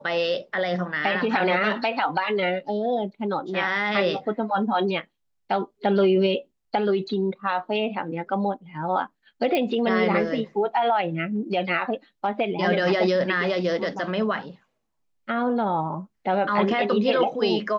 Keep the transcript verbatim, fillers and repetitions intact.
ไปอะไรของน้าไปที่แถวนะพันรถอ่ะไปแถวบ้านนะเออถนนใชเนี่ยทาง่พุทธมณฑลเนี่ยตะตะลุยเวตะลุยกินคาเฟ่แถวเนี้ยก็หมดแล้วอ่ะเฮ้ยแต่จริงๆมันมีได้เลยร้านซีฟู้ดอร่อยนะเดี๋ยวนะไปพอเสร็จแล้วเดี๋ยวเดี๋ยวเดี๋ยวอย่าเยอะนะจะพาไปกินซีอย่าเยอะเดี๋ยวจะฟู้ดบ้างไม่ไหว เอาหรอแต่แบบเอาอันนี้อันแค่ตรงที่นี้เสร็จแล้วถูกเราคุยก่